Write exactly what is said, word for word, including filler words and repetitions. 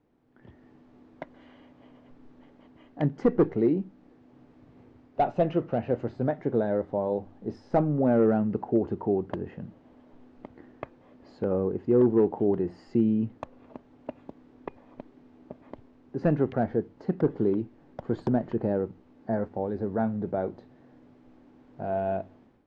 And typically that centre of pressure for a symmetrical aerofoil is somewhere around the quarter chord position. So if the overall chord is C, the centre of pressure typically for a symmetric aer aerofoil is around about uh,